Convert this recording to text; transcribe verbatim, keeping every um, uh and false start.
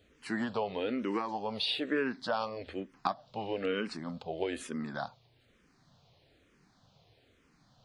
주기도문 누가복음 십일 장 앞부분을 지금 보고 있습니다.